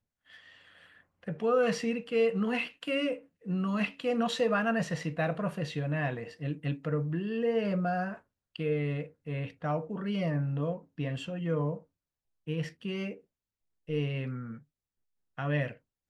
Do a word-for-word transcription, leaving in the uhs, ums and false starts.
Te puedo decir que no es que no es que no se van a necesitar profesionales. El el problema que eh, está ocurriendo, pienso yo, es que, em, a ver.